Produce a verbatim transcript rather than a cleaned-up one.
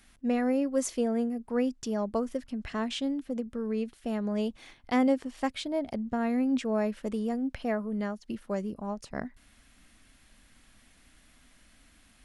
Mary was feeling a great deal both of compassion for the bereaved family and of affectionate, admiring joy for the young pair who knelt before the altar.